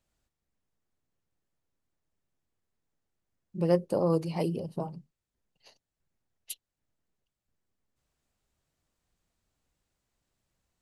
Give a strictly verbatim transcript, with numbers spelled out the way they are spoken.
بجد اه، دي حقيقة فعلا.